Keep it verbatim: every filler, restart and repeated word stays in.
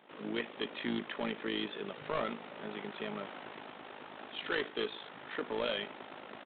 with the two twenty-threes in the front. As you can see, I'm going to strafe this triple A